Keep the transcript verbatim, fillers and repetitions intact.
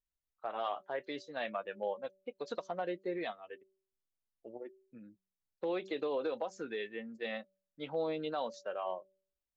から、台北市内までも、なんか結構ちょっと離れてるやん、あれで。覚え、うん。遠いけど、でもバスで全然、日本円に直したら、